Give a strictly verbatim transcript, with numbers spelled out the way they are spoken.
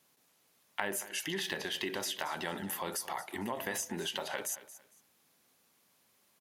Als Spielstätte steht das Stadion im Volkspark im Nordwesten des Stadtteils.